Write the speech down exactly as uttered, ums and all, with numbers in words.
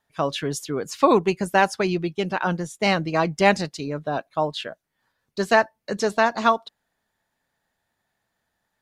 culture is through its food, because that's where you begin to understand the identity of that culture. Does that, does that help?